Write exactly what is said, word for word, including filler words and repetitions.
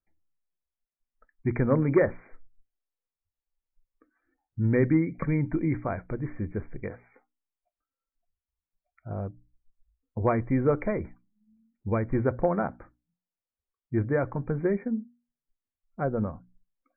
We can only guess. Maybe queen to e five, but this is just a guess. Uh, white is okay. White is a pawn up. Is there a compensation? I don't know.